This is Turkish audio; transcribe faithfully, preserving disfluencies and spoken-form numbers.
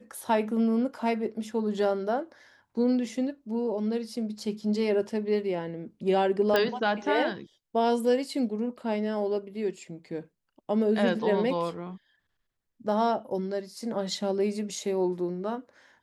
saygınlığını kaybetmiş olacağından bunu düşünüp bu onlar için bir çekince yaratabilir yani. Tabii Yargılanmak bile zaten bazıları için gurur kaynağı olabiliyor çünkü. Ama özür evet o da dilemek doğru. daha onlar için aşağılayıcı bir şey olduğundan